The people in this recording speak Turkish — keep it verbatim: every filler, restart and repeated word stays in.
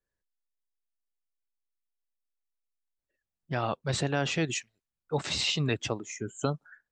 Ya mesela şöyle düşün. Ofis işinde çalışıyorsun.